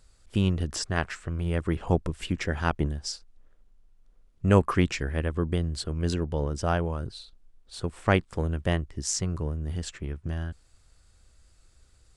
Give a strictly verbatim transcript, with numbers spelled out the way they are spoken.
fiend had snatched from me every hope of future happiness. No creature had ever been so miserable as I was. So frightful an event is single in the history of man.